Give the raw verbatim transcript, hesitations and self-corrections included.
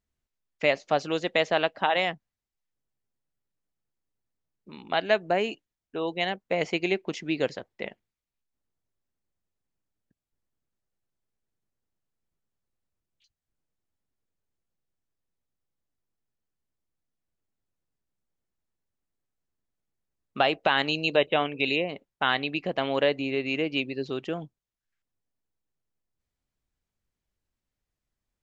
फैस- फसलों से पैसा अलग खा रहे हैं। मतलब भाई, लोग है ना पैसे के लिए कुछ भी कर सकते हैं। भाई पानी नहीं बचा उनके लिए, पानी भी खत्म हो रहा है धीरे धीरे, ये भी तो सोचो।